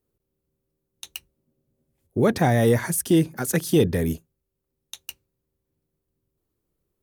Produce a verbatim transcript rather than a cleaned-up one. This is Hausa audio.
Wata ya yi haske a tsakiyar dare.